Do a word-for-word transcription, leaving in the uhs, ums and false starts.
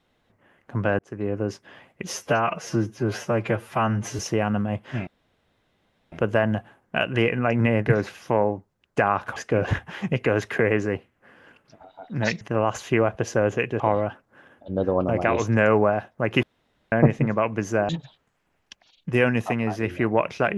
compared to the others. It starts as just like a fantasy anime, hmm. but then at the like near it goes full dark. It goes, it goes crazy. Like the last few episodes, it did horror. Another one like out of nowhere. Like if you know anything about Berserk, the only thing is if you watch that.